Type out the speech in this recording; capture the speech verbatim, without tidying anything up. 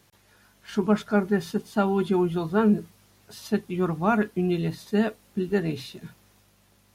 Шупашкарти сӗт савучӗ уҫӑлсан сӗт юрвар, ӳнелессе пӗлтереҫҫӗ.